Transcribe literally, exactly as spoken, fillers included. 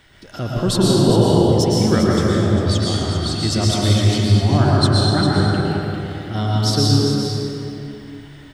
A person with Lowell is a hero to astronomers. His observations of Mars were groundbreaking. Um, so